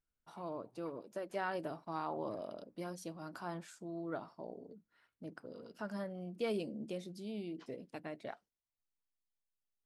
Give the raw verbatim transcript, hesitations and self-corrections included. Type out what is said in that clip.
然后就在家里的话，我比较喜欢看书，然后那个看看电影、电视剧，对，大概这样。